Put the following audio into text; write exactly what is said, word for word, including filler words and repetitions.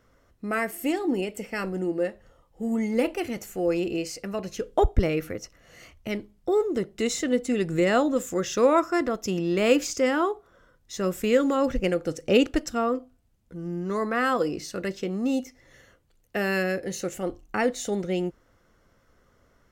Maar veel meer te gaan benoemen hoe lekker het voor je is en wat het je oplevert. En ondertussen natuurlijk wel ervoor zorgen dat die leefstijl zoveel mogelijk en ook dat eetpatroon normaal is. Zodat je niet uh, een soort van uitzondering